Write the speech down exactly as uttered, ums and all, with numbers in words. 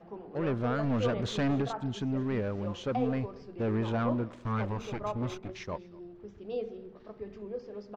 Olivain was at the same distance in the rear when suddenly there resounded five or six musket shots.